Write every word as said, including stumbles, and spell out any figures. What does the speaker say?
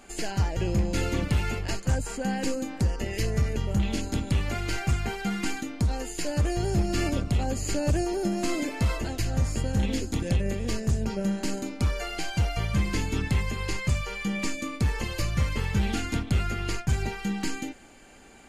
Selalu akan selalu terima. Asaru, asaru, akan selalu terima.